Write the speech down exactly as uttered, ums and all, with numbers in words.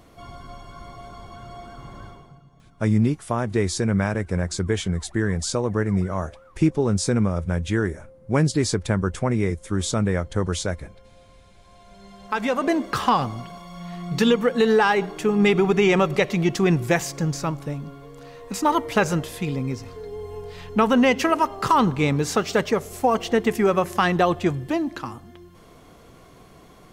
A unique five-day cinematic and exhibition experience celebrating the art, people and cinema of Nigeria, Wednesday, September twenty-eighth through Sunday, October second. Have you ever been conned, deliberately lied to, maybe with the aim of getting you to invest in something? It's not a pleasant feeling, is it? Now, the nature of a con game is such that you're fortunate if you ever find out you've been conned.